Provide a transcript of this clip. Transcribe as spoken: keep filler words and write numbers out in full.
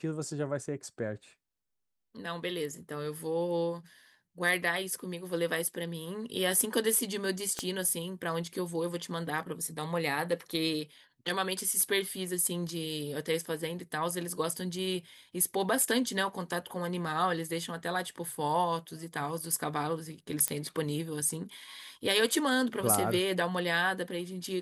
que você já vai ser expert. Não, beleza. Então eu vou guardar isso comigo, vou levar isso pra mim. E assim que eu decidir meu destino, assim, pra onde que eu vou, eu vou te mandar pra você dar uma olhada, porque normalmente esses perfis, assim, de hotéis fazenda e tal, eles gostam de expor bastante, né, o contato com o animal. Eles deixam até lá, tipo, fotos e tal, dos cavalos que eles têm disponível, assim. E aí eu te mando pra você Claro. ver, dar uma olhada, pra a gente